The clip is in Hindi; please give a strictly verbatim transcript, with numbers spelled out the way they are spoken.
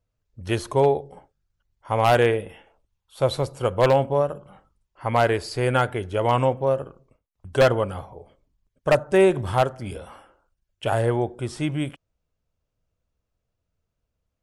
जिसको हमारे सशस्त्र बलों पर, हमारे सेना के जवानों पर गर्व न हो। प्रत्येक भारतीय, चाहे वो किसी भी